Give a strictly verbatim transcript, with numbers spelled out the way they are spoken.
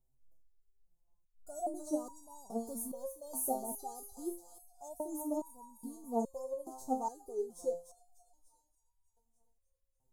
કરમચારીના અકસ્માતના સમાચારથી ઓફિસમાં ગમગીન વાતાવરણ છવાઈ ગયું છે.